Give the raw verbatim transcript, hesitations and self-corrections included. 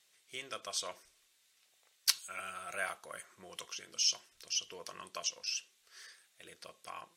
hintataso ää, reagoi muutoksiin tuossa tuotannon tasossa. Eli tota,